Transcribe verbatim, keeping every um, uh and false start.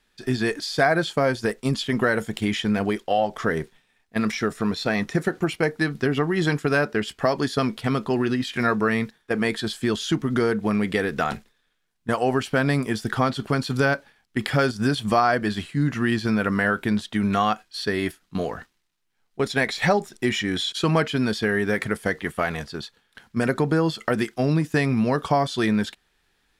is it satisfies the instant gratification that we all crave. And I'm sure from a scientific perspective, there's a reason for that. There's probably some chemical released in our brain that makes us feel super good when we get it done. Now, overspending is the consequence of that, because this vibe is a huge reason that Americans do not save more. What's next? Health issues. So much in this area that could affect your finances. Medical bills are the only thing more costly in this.